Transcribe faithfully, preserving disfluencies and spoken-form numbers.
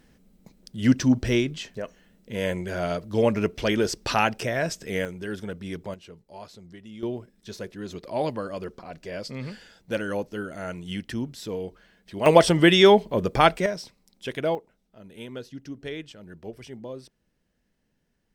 YouTube page. Yep. And uh, go onto the Playlist podcast, and there's going to be a bunch of awesome video, just like there is with all of our other podcasts mm-hmm. that are out there on YouTube. So if you want to watch some video of the podcast, check it out on the A M S YouTube page under Bow Fishing Buzz.